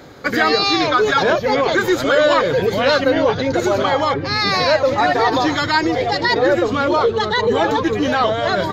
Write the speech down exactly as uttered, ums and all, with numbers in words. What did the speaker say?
This is my work. This is my work. This is my work. You want to beat me now?